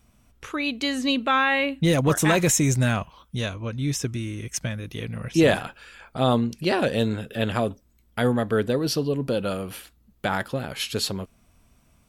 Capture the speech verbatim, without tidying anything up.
pre-Disney buy. Yeah, what's Legacies now? Yeah, what used to be Expanded Universe. Yeah. Um, yeah, and, and how I remember there was a little bit of backlash to some of